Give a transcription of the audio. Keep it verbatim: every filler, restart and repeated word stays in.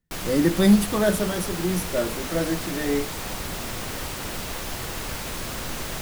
E aí depois a gente conversa mais sobre isso, cara. Foi um prazer te ver aí.